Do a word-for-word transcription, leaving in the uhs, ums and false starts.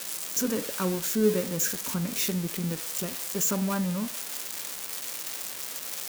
so that I will feel that there's a connection between the, like there's someone, you know,